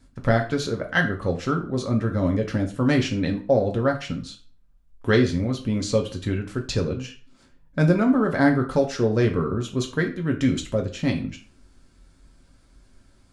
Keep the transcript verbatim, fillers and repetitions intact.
The practice of agriculture was undergoing a transformation in all directions. Grazing was being substituted for tillage, and the number of agricultural laborers was greatly reduced by the change.